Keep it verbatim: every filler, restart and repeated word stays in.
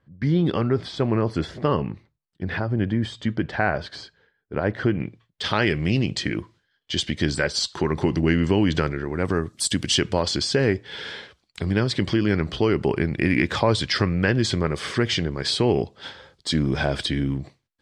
being under someone else's thumb and having to do stupid tasks that I couldn't tie a meaning to just because that's quote unquote the way we've always done it or whatever stupid shit bosses say. I mean, I was completely unemployable, and it, it caused a tremendous amount of friction in my soul to have to